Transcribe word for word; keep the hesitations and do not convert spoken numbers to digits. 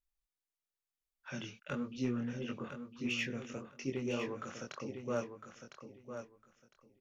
Hari ababyeyi bananirwa kwishyura fagitire yabo bagafatwa bugwate